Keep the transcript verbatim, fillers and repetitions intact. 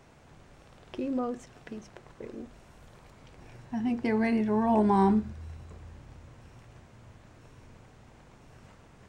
Key modes of peaceful breathing. I think they're ready to roll, Mom.